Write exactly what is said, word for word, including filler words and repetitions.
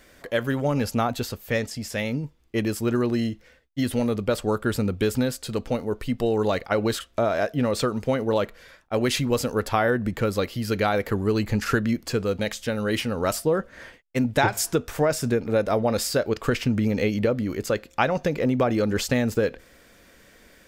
Everyone is not just a fancy saying. It is literally, he's one of the best workers in the business, to the point where people were like, I wish, uh, at, you know, a certain point where like, I wish he wasn't retired, because like he's a guy that could really contribute to the next generation of wrestler. And that's the precedent that I want to set with Christian being in A E W. It's like, I don't think anybody understands that